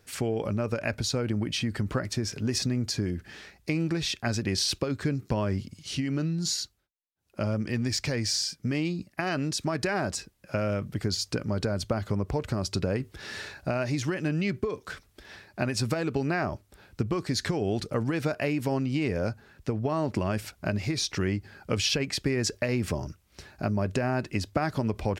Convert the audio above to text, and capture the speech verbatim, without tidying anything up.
for another episode in which you can practice listening to English as it is spoken by humans. Um, in this case, me and my dad, uh, because my dad's back on the podcast today. Uh, he's written a new book, and it's available now. The book is called A River Avon Year, The Wildlife and History of Shakespeare's Avon. And my dad is back on the podcast